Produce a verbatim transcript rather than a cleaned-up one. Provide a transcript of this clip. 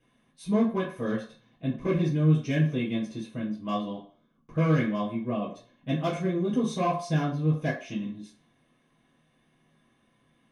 Smoke went first, and put his nose gently against his friend's muzzle, purring while he rubbed, and uttering little soft sounds of affection in his